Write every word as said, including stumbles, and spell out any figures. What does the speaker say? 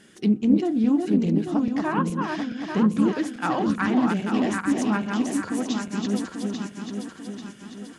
im Interview für den Podcast, denn du bist auch einer der ersten zwei Coaches, die durchgeführt haben.